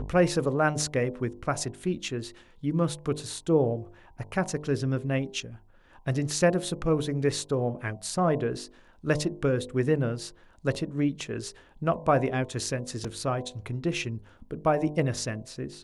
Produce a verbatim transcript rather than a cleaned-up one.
In place of a landscape with placid features, you must put a storm, a cataclysm of nature, and instead of supposing this storm outside us, let it burst within us, let it reach us, not by the outer senses of sight and condition, but by the inner senses.